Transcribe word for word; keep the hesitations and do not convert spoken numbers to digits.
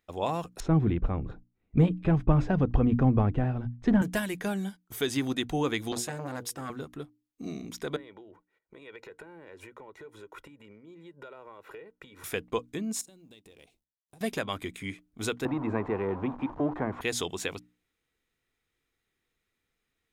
Avoir sans vous les prendre. Mais quand vous pensez à votre premier compte bancaire, là, tu sais, dans le temps à l'école, là, vous faisiez vos dépôts avec vos scènes dans la petite enveloppe, là. Hum, c'était bien beau. Mais avec le temps, ce vieux compte-là vous a coûté des milliers de dollars en frais, puis vous ne faites pas une scène d'intérêt. Avec la Banque Q, vous obtenez des intérêts élevés et aucun frais sur vos services.